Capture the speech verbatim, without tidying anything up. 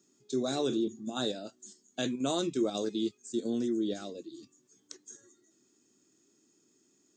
duality, Maya, and non-duality, the only reality.